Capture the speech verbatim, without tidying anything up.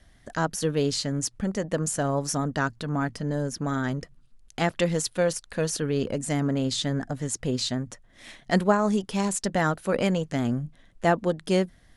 The observations printed themselves on Doctor Martineau's mind after his first cursory examination of his patient, and while he cast about for anything that would give